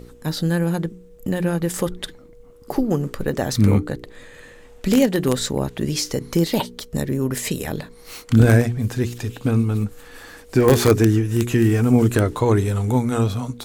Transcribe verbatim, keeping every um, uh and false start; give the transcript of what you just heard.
Alltså när du hade, när du hade fått korn på det där språket. Mm. Blev det då så att du visste direkt när du gjorde fel? Nej, inte riktigt. Men, men det var så att det gick ju igenom olika kargenomgångar och sånt.